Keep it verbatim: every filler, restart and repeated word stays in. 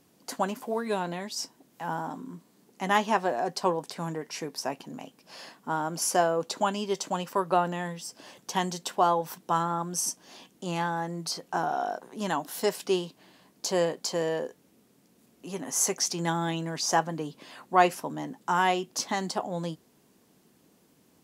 twenty-four gunners, um, and I have a, a total of two hundred troops I can make. Um, so twenty to twenty-four gunners, ten to twelve bombs, and, uh, you know, fifty to, to, you know, sixty-nine or seventy riflemen. I tend to only